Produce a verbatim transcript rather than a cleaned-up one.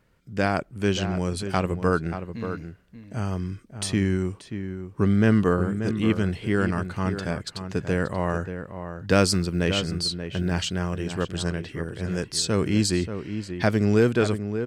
that vision that was vision out of a burden, out of a burden mm. um, um, to to remember, remember that even here that in, our context, in our context that there are, that there are dozens of nations, dozens of nations and nationalities and represented here, represented and that's so, and easy, so easy, having lived having as a lived